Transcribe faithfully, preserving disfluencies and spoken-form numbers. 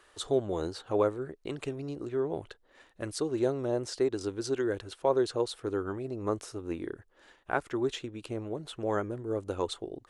His home was, however, inconveniently remote, and so the young man stayed as a visitor at his father's house for the remaining months of the year, after which he became once more a member of the household.